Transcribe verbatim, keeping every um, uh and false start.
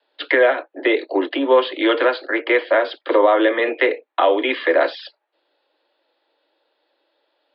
búsqueda de cultivos y otras riquezas probablemente auríferas.